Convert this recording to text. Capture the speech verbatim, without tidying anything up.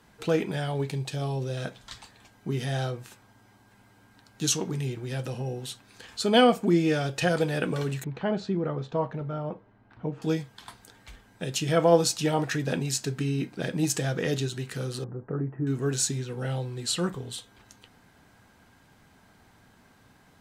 Plate now, we can tell that we have just what we need. We have the holes. So now if we uh, tab in edit mode, you can kind of see what I was talking about, hopefully. That you have all this geometry that needs to be that needs to have edges because of the thirty-two vertices around these circles.